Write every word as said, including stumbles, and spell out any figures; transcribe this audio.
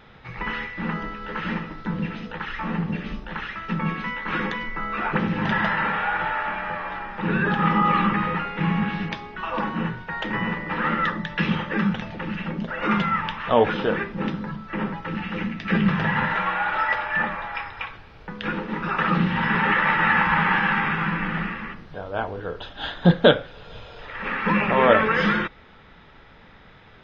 Oh shit. Yeah, that would hurt. Alright.